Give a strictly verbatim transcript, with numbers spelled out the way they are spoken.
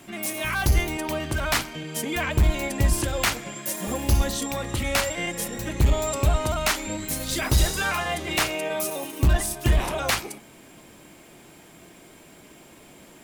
عادي وذا يعني نسوا هم شوكيت ذكراني شعب عليهم